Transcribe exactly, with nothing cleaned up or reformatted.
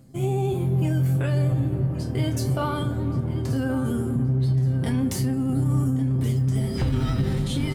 Your friends, it's fun to lose and to